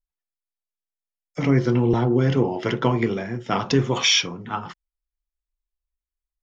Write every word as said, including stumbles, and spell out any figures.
Yr oedden nhw lawer o ofergoeledd a defosiwn a